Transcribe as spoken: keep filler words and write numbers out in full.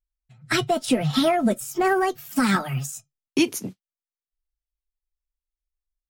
I bet your hair would smell like flowers. It's...